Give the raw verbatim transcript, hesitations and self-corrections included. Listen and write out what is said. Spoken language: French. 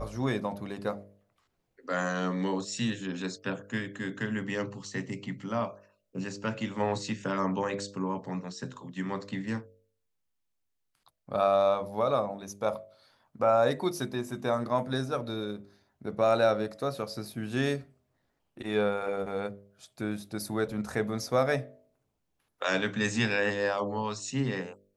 jouer dans tous les cas. Ben, moi aussi, je- j'espère que, que, que le bien pour cette équipe-là. J'espère qu'ils vont aussi faire un bon exploit pendant cette Coupe du Monde qui vient. Bah, voilà, on l'espère. Bah écoute, c'était, c'était un grand plaisir de, de parler avec toi sur ce sujet et euh, je te, je te souhaite une très bonne soirée. Ben, le plaisir est à moi aussi. Et